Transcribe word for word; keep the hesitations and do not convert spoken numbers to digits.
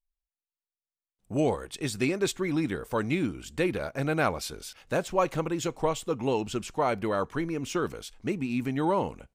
Wards is the industry leader for news, data, and analysis. That's why companies across the globe subscribe to our premium service, maybe even your own.